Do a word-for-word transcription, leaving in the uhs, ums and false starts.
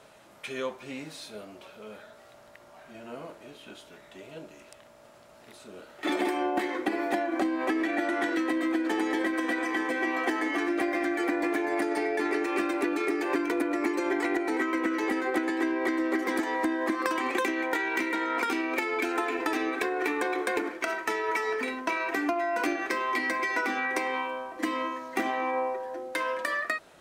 tailpiece, and uh, you know, it's just a dandy. It's a